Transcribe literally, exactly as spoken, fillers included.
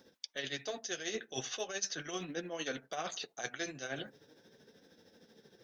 Elle est enterrée au Forest Lawn Memorial Park à Glendale.